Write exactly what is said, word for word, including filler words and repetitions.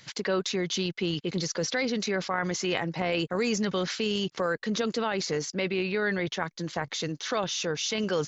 to go to your G P. You can just go straight into your pharmacy and pay a reasonable fee for conjunctivitis, maybe a urinary tract infection, thrush or shingles.